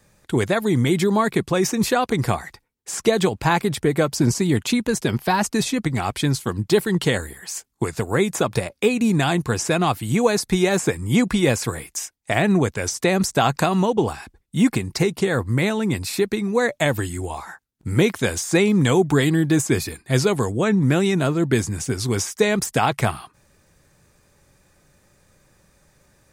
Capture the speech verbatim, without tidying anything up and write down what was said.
with every major marketplace and shopping cart. Schedule package pickups and see your cheapest and fastest shipping options from different carriers, with rates up to eighty-nine percent off U S P S and U P S rates. And with the Stamps dot com mobile app, you can take care of mailing and shipping wherever you are. Make the same no-brainer decision as over one million other businesses with Stamps dot com.